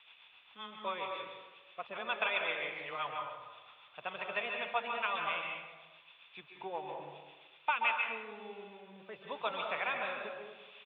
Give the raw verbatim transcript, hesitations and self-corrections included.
Pois, pode ser mesmo atrair esse, João. Até mas a Catarina também pode enganá-lo, não é? Tipo como? Pá, mete no Facebook ou no Instagram.